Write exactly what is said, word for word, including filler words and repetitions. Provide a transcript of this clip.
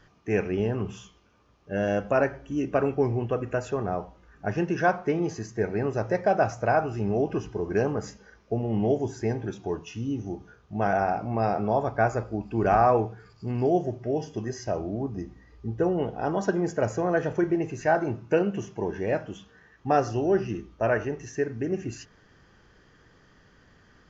terrenos uh, para, que, para um conjunto habitacional. A gente já tem esses terrenos até cadastrados em outros programas, como um novo centro esportivo, uma, uma nova casa cultural, um novo posto de saúde. Então, a nossa administração ela já foi beneficiada em tantos projetos, mas hoje, para a gente ser beneficiado,